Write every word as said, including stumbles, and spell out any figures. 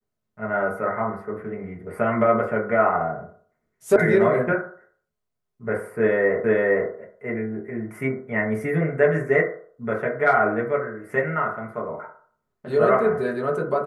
انا الصراحه مسؤول في الانجليزي، بس انا بقى بشجع سيرجيرو يعني. يونايتد. بس آه، ال السي يعني السيزون ده بالذات بشجع الليفر سن عشان صلاح اليونايتد الصراحه. اليونايتد بعد